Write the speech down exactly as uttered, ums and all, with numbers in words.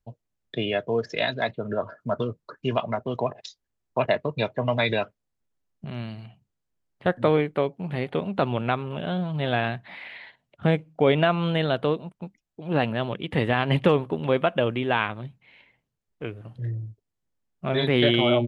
Thì à, tôi sẽ ra trường được, mà tôi hy vọng là tôi có thể có thể tốt nghiệp trong năm nay được. Ừ. Chắc Ừ. tôi tôi cũng thấy tôi cũng tầm một năm nữa nên là hơi cuối năm nên là tôi cũng cũng cũng dành ra một ít thời gian nên tôi cũng mới bắt đầu đi làm ấy. Ừ. Ừ. Vâng, thế, thì thế thôi ông